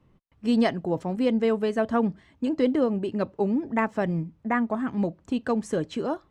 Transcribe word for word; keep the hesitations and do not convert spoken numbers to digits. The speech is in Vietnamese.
Ghi nhận của phóng viên vê o vê Giao thông, những tuyến đường bị ngập úng đa phần đang có hạng mục thi công sửa chữa